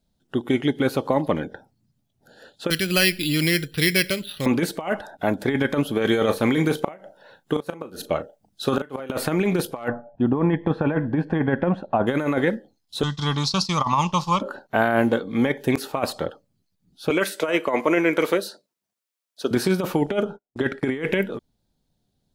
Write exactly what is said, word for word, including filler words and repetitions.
to quickly place a component. So it is like you need three datums from this part and three datums where you are assembling this part to assemble this part. So that while assembling this part, you don't need to select these three datums again and again. So it reduces your amount of work and make things faster. So let's try component interface. So this is the footer get created.